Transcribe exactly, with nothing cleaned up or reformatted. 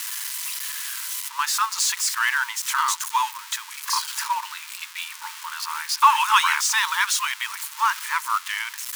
My son's a sixth grader and he turns oh. twelve in two weeks. Oh, totally. He'd be rolling his eyes. Oh, oh yeah, Sam absolutely would be like, whatever, dude.